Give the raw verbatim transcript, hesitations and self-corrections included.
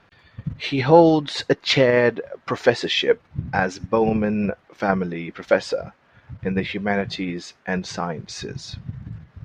He holds a chaired professorship as Bowman Family Professor in the Humanities and Sciences.